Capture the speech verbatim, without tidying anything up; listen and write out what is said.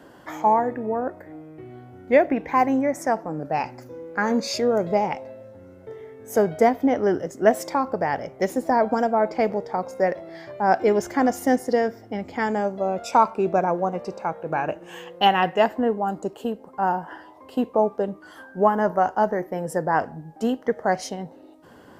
hard work, you'll be patting yourself on the back. I'm sure of that. So definitely, let's, let's talk about it. This is our, one of our table talks that uh, it was kind of sensitive and kind of uh, chalky, but I wanted to talk about it. And I definitely want to keep uh, keep open one of the uh, other things about deep depression